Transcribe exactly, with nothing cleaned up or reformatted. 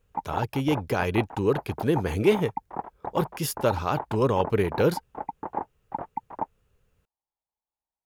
تھا کہ یہ گائیڈڈ ٹور کتنے مہنگے ہیں اور کس طرح ٹور آپریٹرز